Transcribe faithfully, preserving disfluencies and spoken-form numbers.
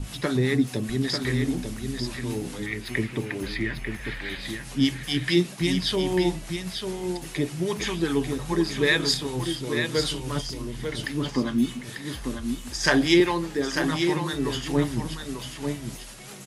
gusta leer y también escribo, también escribo, he escrito poesía, escrito poesía y, y pi, pienso, y, pienso que muchos de los mejores versos, los versos más significativos para mí, para mí, salieron de alguna salieron forma en los sueños, en los sueños.